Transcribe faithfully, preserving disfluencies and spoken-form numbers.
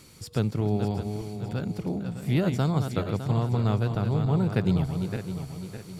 pentru, pentru viața noastră, că până la urmă naveta nu mănâncă din ea.